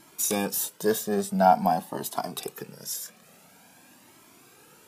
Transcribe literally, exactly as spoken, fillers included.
since this is not my first time taking this.